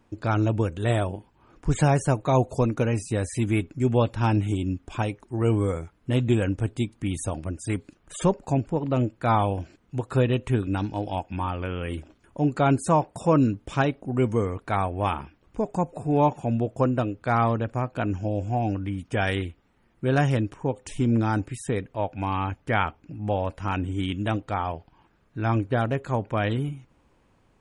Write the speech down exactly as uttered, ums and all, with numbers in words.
การระเบิดแล้วผู้ชายยี่สิบเก้าคนก็ได้เสียชีวิตอยู่บ่อถ่านหิน Pike River ในเดือนพฤศจิกายนปีสองพันสิบศพของพวกดังกล่าวบ่เคยได้ถูกนําเอาออกมาเลยองค์การซอกค้น Pike River กล่าวว่าพวกครอบครัวของบุคคลดังกล่าวได้พากันโห่ห้องดีใจเวลาเห็นพวกทีมงานพิเศษออกมาจากบ่อถ่านหินดังกล่าวหลังจากได้เข้าไป